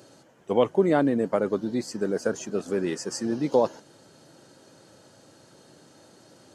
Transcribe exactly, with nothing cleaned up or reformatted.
Dopo alcuni anni nei paracadutisti dell'esercito svedese si dedicò a